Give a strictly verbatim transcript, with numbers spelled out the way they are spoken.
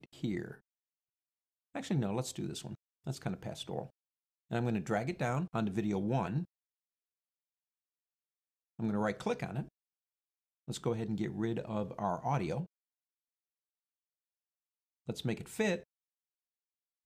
here. Actually, no, let's do this one. That's kind of pastoral. And I'm going to drag it down onto video one. I'm going to right click on it. Let's go ahead and get rid of our audio. Let's make it fit.